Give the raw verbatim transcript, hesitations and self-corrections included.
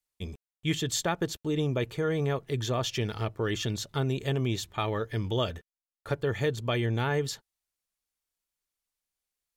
You should stop its bleeding by carrying out exhaustion operations on the enemy's power and blood. Cut their heads by your knives.